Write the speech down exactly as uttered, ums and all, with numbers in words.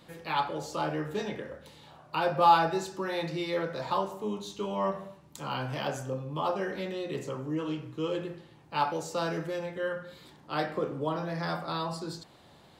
apple cider vinegar. I buy this brand here at the health food store. Uh, it has the mother in it. It's a really good apple cider vinegar. I put one and a half ounces.